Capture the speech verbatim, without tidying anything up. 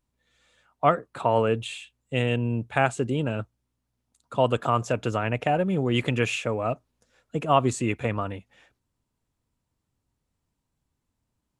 art college in Pasadena called the Concept Design Academy, where you can just show up. Like, obviously you pay money.